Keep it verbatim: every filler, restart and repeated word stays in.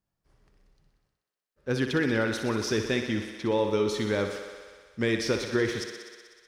As you're turning there, I just wanted to say thank you to all of those who have made such gracious